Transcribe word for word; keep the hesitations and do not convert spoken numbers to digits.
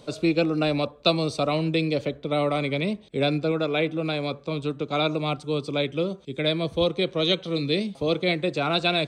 స్పీకర్లు ఉన్నాయి, మొత్తం సరౌండింగ్ ఎఫెక్ట్ రావడానికని. ఇదంతా కూడా లైట్లు ఉన్నాయి, మొత్తం చుట్టూ కలర్లు మార్చుకోవచ్చు లైట్లు. ఇక్కడేమో ఫోర్ కే ప్రొజెక్టర్ ఉంది. ఫోర్ కే అంటే చాలా చాలా